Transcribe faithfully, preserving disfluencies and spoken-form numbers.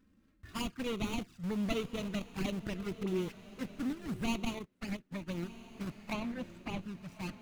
ठाकरे राज मुंबई के अंदर कायम करने के लिए इतनी ज्यादा उत्साहित हो गई कि कांग्रेस पार्टी के साथ